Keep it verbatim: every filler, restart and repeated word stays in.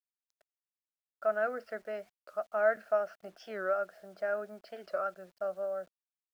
Gan amhras ar bith, go ardmheas na tíre agus an domhain tuilte agaibh dá bharr.